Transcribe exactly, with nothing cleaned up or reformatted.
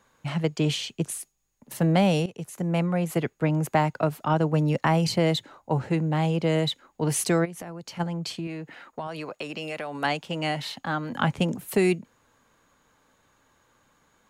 have a dish, it's for me, it's the memories that it brings back of either when you ate it or who made it or the stories they were telling to you while you were eating it or making it. Um, I think food